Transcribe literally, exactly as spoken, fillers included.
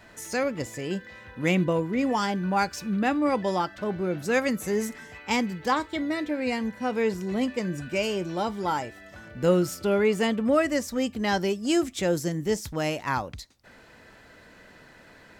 surrogacy, Rainbow Rewind marks memorable October observances, and a documentary uncovers Lincoln's gay love life. Those stories and more this week now that you've chosen This Way Out.